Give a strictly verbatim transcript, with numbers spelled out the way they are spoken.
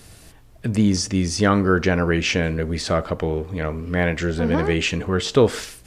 these these younger generation, we saw a couple, you know, managers of mm-hmm. innovation who are still f-